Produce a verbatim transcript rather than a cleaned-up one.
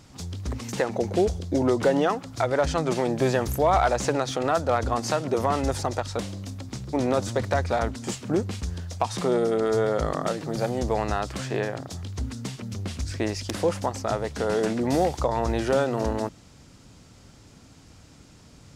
C'était un concours où le gagnant avait la chance de jouer une deuxième fois à la scène nationale de la grande salle devant neuf cents personnes. Notre spectacle a le plus plu parce que euh, avec mes amis, bon, on a touché euh, ce qu'il faut, je pense, avec euh, l'humour. Quand on est jeune, on